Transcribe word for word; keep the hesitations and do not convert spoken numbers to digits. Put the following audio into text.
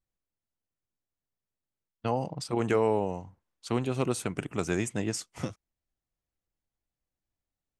No, según yo, según yo solo es en películas de Disney y eso.